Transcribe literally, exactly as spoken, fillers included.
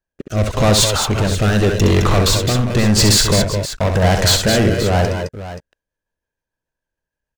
Of course, we can find that the correspondence score or the x value, right?